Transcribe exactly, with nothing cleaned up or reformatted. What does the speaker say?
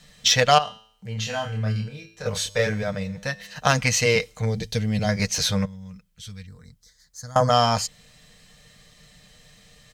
Vincerà, vinceranno i Miami Heat, lo spero ovviamente, anche se, come ho detto prima, i Nuggets sono superiori. Sarà una